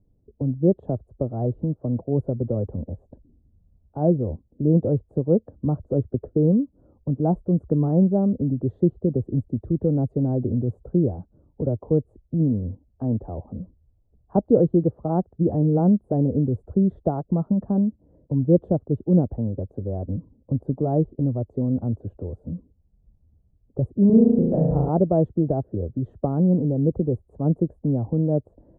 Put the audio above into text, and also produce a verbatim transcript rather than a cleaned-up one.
und Wirtschaftsbereichen von großer Bedeutung ist. Also, lehnt euch zurück, macht's euch bequem und lasst uns gemeinsam in die Geschichte des Instituto Nacional de Industria oder kurz I N I eintauchen. Habt ihr euch je gefragt, wie ein Land seine Industrie stark machen kann, um wirtschaftlich unabhängiger zu werden und zugleich Innovationen anzustoßen? Das I N I ist ein Paradebeispiel dafür, wie Spanien in der Mitte des zwanzigsten Jahrhunderts